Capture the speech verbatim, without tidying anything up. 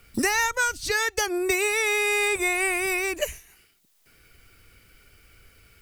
Never should I need